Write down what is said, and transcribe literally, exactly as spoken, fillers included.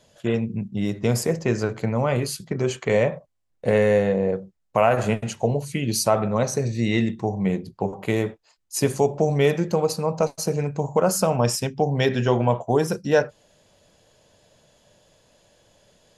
Que, e tenho certeza que não é isso que Deus quer é, para a gente como filho, sabe? Não é servir Ele por medo, porque se for por medo, então você não está servindo por coração, mas sim por medo de alguma coisa e